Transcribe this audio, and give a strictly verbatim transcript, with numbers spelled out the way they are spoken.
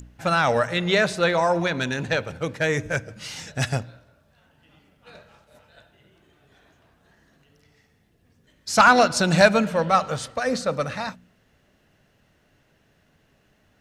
an hour. And yes, they are women in heaven, okay? Silence in heaven for about the space of a half